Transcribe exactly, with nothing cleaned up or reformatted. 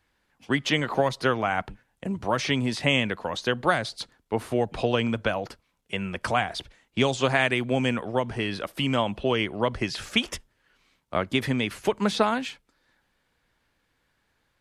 reaching across their lap and brushing his hand across their breasts before pulling the belt in the clasp. He also had a woman rub his, a female employee rub his feet, uh, give him a foot massage.